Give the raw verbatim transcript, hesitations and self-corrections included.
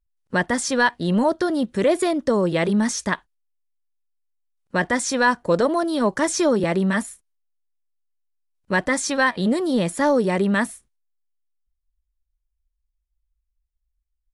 私は妹にプレゼントをやりました。私は子供にお菓子をやります。私は犬に餌をやります。